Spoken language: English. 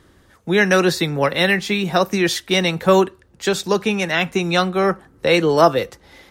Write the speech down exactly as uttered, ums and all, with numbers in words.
We are noticing more energy, healthier skin and coat, just looking and acting younger. They love it.